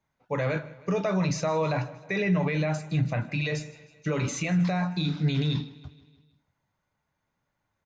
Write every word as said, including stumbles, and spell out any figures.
por haber protagonizado las telenovelas infantiles Floricienta y Niní.